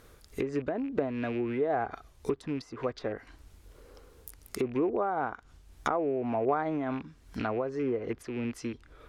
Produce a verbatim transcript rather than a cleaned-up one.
Edziban bɛn na wowie a otum si hɔ kyɛr. Eburow a awo ma wɔanyam na wɔdze yɛ etsiw nti